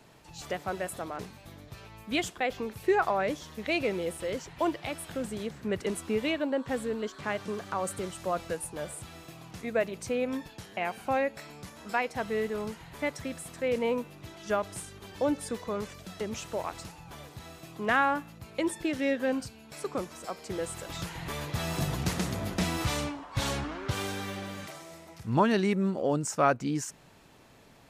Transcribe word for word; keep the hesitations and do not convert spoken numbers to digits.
Stefan Westermann. Wir sprechen für euch regelmäßig und exklusiv mit inspirierenden Persönlichkeiten aus dem Sportbusiness über die Themen Erfolg, Weiterbildung, Vertriebstraining, Jobs und Zukunft im Sport. Nah, inspirierend, zukunftsoptimistisch. Moin ihr Lieben, und zwar dies